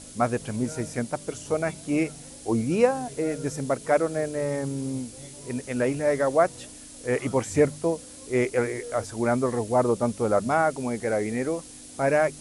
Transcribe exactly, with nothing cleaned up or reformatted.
más de tres mil seiscientas personas que hoy día eh, desembarcaron en, en, en la isla de Cahuach eh, y por cierto, eh, eh, asegurando el resguardo tanto de la Armada como de Carabineros para